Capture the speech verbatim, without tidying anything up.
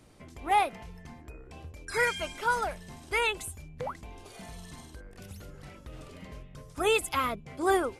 Red. Perfect color. Thanks. Please add blue.